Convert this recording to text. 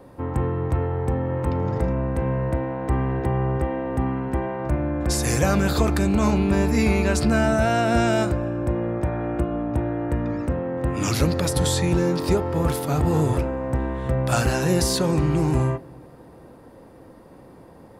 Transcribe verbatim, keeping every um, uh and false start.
Será mejor que no me digas nada. No rompas tu silencio, por favor. Para eso no.